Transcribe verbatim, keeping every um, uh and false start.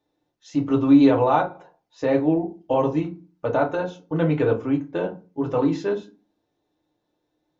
S'hi produïa blat, sègol, ordi, patates, una mica de fruita, hortalisses.